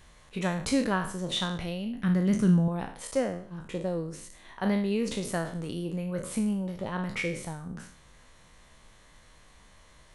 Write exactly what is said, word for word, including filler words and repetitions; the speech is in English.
She drank two glasses of champagne and a little more still after those, and amused herself in the evening with singing little amatory songs.